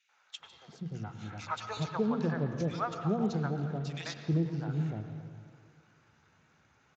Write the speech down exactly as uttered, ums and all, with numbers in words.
수도 나옵니다. 박정희 정권인데 중앙정보기관 진행 중입니다.